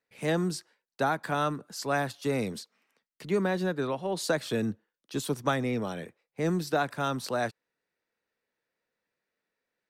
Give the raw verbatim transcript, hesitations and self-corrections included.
hims.com slash James. Can you imagine that? There's a whole section just with my name on it. hims.com slash